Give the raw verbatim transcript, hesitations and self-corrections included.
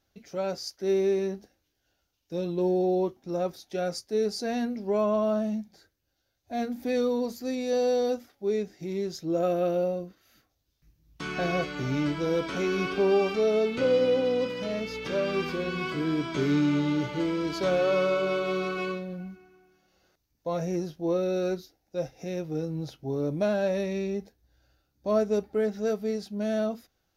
trusted. The Lord loves justice and right, and fills the earth with his love. Happy the people the Lord has chosen to be his own. By his words the heavens were made, by the breath of his mouth